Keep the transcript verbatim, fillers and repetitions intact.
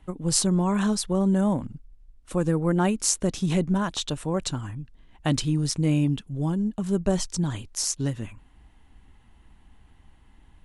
Was Sir Marhaus well known, for there were knights that he had matched aforetime, and he was named one of the best knights living.